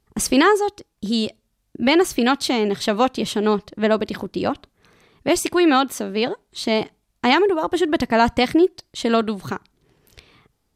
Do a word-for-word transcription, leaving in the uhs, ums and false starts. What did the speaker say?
הספינה הזאת היא בין הספינות שנחשבות ישנות ולא בטיחותיות, ויש סיכוי מאוד סביר שהיה מדובר פשוט בתקלה טכנית שלא דווחה.